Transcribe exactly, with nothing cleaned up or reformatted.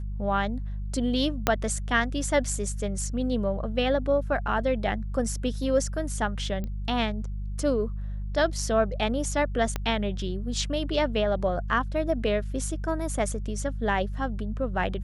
one. To live but a scanty subsistence minimum available for other than conspicuous consumption, and two. To absorb any surplus energy which may be available after the bare physical necessities of life have been provided